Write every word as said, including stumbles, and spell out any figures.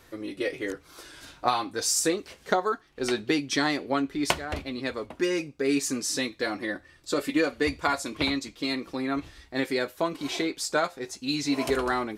when you get here. Um, the sink cover is a big giant one-piece guy, and you have a big basin sink down here. So if you do have big pots and pans, you can clean them. And if you have funky shaped stuff, it's easy to get around and